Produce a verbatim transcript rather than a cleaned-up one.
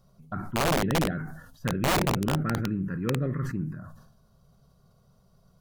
Actualment aïllat, servia per donar pas a l'interior del recinte.